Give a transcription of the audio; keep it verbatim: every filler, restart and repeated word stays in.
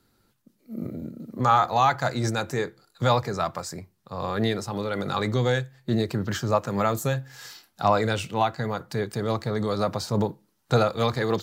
ma láka ísť na tie veľké zápasy. Uh, nie samozrejme na ligové, jedine keby prišli Zlaté Moravce, ale ináč lákajú ma tie, tie veľké ligové zápasy, lebo teda veľké európske